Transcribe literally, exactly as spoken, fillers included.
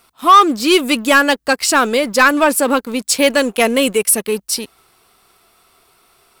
हम जीव विज्ञानक कक्षामे जानवरसभक विच्छेदनकेँ नहि देखि सकैत छी।